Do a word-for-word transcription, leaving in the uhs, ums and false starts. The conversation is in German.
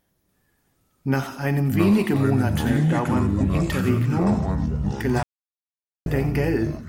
Nach einem wenige Monate dauernden Interregnum gelang D'Engel